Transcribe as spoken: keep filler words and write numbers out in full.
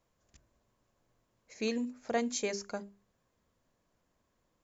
фильм франческа